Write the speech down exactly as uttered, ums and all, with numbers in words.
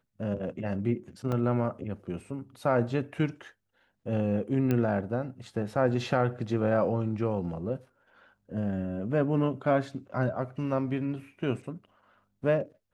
Ee, yani bir sınırlama yapıyorsun. Sadece Türk e, ünlülerden işte sadece şarkıcı veya oyuncu olmalı. Ee, ve bunu karşı hani aklından birini tutuyorsun ve